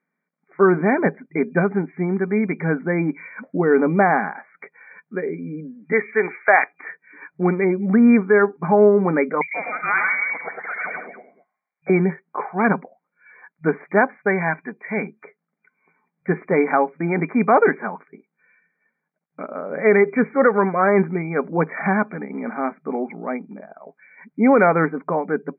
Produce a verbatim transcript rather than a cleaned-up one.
For them, it's, it doesn't seem to be, because they wear the mask, they disinfect when they leave their home, when they go. Incredible. The steps they have to take to stay healthy and to keep others healthy. Uh, and it just sort of reminds me of what's happening in hospitals right now. You and others have called it the